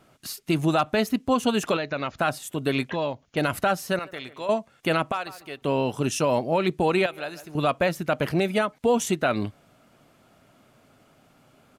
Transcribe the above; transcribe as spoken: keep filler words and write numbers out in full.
Στη Βουδαπέστη πόσο δύσκολα ήταν να φτάσεις στον τελικό και να φτάσεις σε ένα τελικό και να πάρεις και το χρυσό? Όλη η πορεία δηλαδή στη Βουδαπέστη, τα παιχνίδια, πώς ήταν?